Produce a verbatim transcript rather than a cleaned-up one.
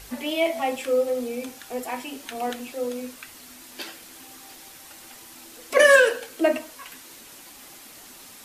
I beat it by trolling you, and it's actually hard to troll you. Like,